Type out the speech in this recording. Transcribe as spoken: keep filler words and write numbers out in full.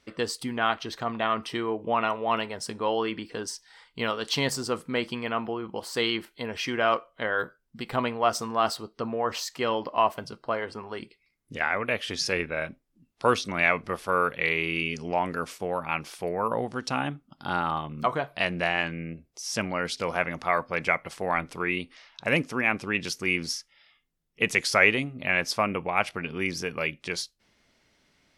like this do not just come down to a one-on-one against a goalie, because, you know, the chances of making an unbelievable save in a shootout are becoming less and less with the more skilled offensive players in the league. Yeah, I would actually say that personally, I would prefer a longer four-on-four overtime. Um, okay. And then similar, still having a power play drop to four-on-three. I think three-on-three just leaves, it's exciting and it's fun to watch, but it leaves it like just